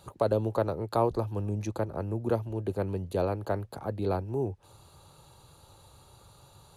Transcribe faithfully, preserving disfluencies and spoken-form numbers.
kepadamu karena engkau telah menunjukkan anugerah-Mu dengan menjalankan keadilan-Mu.